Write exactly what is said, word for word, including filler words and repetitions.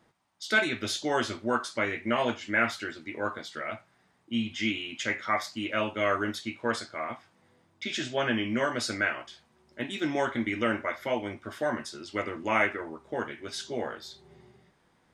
Study of the scores of works by acknowledged masters of the orchestra, for example Tchaikovsky, Elgar, Rimsky-Korsakov, teaches one an enormous amount, and even more can be learned by following performances, whether live or recorded, with scores.